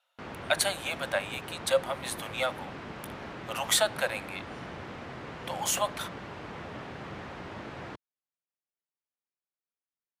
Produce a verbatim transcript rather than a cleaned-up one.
اچھا یہ بتائیے کہ جب ہم اس دنیا کو رخصت کریں گے تو اس وقت